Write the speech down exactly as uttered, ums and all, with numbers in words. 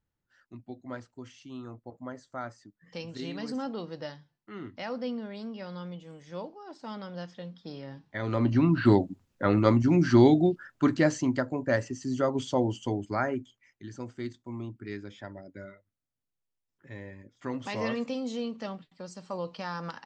um pouco mais coxinha, um pouco mais fácil. Entendi, Veio mas uma esse. dúvida. Hum, Elden Ring é o nome de um jogo ou é só o nome da franquia? é o nome de um jogo. É o nome de um jogo, porque assim, o que acontece? Esses jogos Souls, Souls-like, eles são feitos por uma empresa chamada é, Mas eu não FromSoft. entendi então, porque você falou que a, ma-